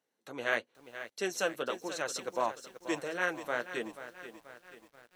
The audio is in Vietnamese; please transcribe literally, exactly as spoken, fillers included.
tháng mười hai trên sân vận động quốc gia Singapore, tuyển Thái Lan và tuyển